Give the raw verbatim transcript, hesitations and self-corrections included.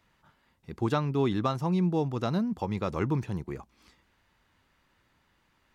보장도 일반 성인보험보다는 범위가 넓은 편이고요.